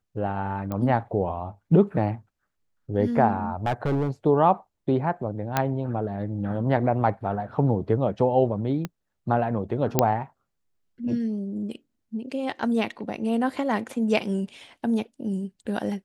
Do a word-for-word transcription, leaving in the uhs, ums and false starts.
là nhóm nhạc của Đức này, với Ừ. cả Michael Learns tuy hát bằng tiếng Anh nhưng mà lại nhóm nhạc Đan Mạch và lại không nổi tiếng ở châu Âu và Mỹ mà lại nổi tiếng ở châu Á. Ừ. Những, những cái âm nhạc của bạn nghe nó khá là thiên dạng âm nhạc, ừ, được gọi là